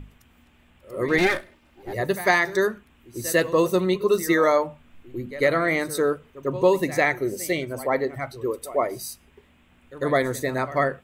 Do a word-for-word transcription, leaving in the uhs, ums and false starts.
Over here, we had to factor. We set both of them equal to zero. We get our answer. They're both exactly the same. That's why I didn't have to do it twice. Everybody understand that part?